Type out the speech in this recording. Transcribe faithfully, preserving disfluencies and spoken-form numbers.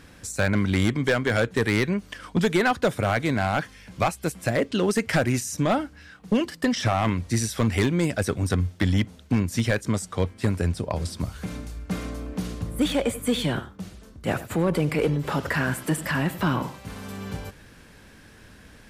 seinem Leben werden wir heute reden. Und wir gehen auch der Frage nach, was das zeitlose Charisma und den Charme dieses von Helmi, also unserem beliebten Sicherheitsmaskottchen, denn so ausmacht. Sicher ist sicher, der VordenkerInnen-Podcast des K f V.